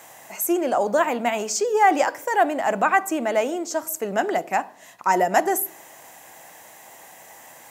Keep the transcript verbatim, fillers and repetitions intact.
تحسين الأوضاع المعيشية لأكثر من أربعة ملايين شخص في المملكة على مدى